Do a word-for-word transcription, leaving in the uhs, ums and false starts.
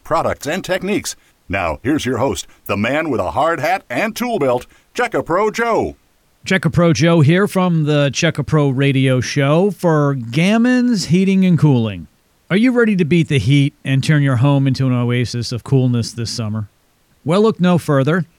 products, and techniques. Now, here's your host, the man with a hard hat and tool belt, Checkapro Joe. Checkapro Joe here from the Checkapro Radio Show for Gammons Heating and Cooling. Are you ready to beat the heat and turn your home into an oasis of coolness this summer? Well, look no further.